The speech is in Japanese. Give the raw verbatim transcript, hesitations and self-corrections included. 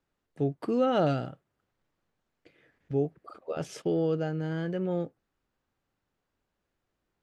僕は僕はそうだな、でも